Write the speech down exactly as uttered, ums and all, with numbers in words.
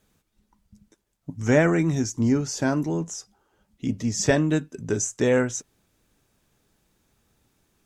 Wearing his new sandals, he descended the stairs.